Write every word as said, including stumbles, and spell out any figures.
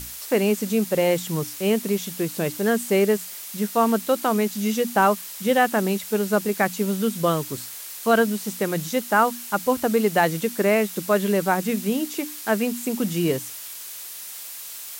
Transferência de empréstimos entre instituições financeiras de forma totalmente digital, diretamente pelos aplicativos dos bancos. Fora do sistema digital, a portabilidade de crédito pode levar de vinte a vinte e cinco dias.